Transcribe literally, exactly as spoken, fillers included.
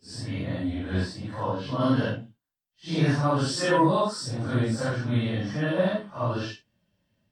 C N University College London. She has published several books, including Social Media in Trinidad, published